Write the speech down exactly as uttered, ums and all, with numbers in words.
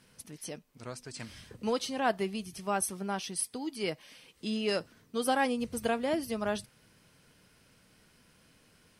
Здравствуйте. Здравствуйте. Мы очень рады видеть вас в нашей студии. И, ну, заранее не поздравляю с днем рождения.